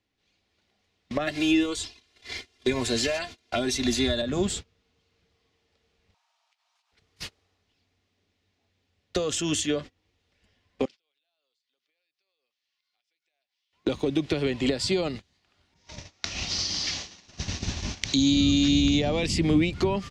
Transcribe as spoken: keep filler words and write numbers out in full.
Más nidos. Vemos allá, a ver si le llega la luz. Todo sucio. Por los conductos de ventilación. Y a ver si me ubico.